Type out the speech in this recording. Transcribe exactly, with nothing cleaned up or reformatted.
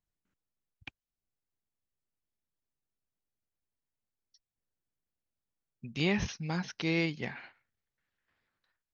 Diez más que ella.